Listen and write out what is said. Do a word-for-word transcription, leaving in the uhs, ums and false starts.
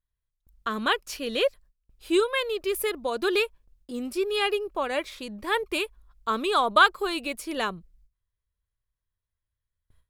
আমার ছেলের হিউম্যানিটিসের বদলে ইঞ্জিনিয়ারিং পড়ার সিদ্ধান্তে আমি অবাক হয়ে গেছিলাম!